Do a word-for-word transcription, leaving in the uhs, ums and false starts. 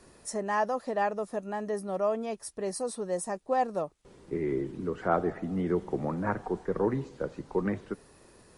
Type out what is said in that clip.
Senado, Gerardo Fernández Noroña expresó su desacuerdo. Eh, los ha definido como narcoterroristas y con esto